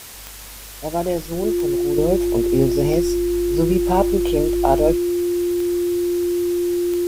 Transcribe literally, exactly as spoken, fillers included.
Er war der Sohn von Rudolf und Ilse Heß sowie Patenkind Adolf